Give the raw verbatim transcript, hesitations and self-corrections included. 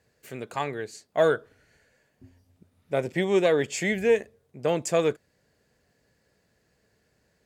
from the Congress, or that the people that retrieved it don't tell the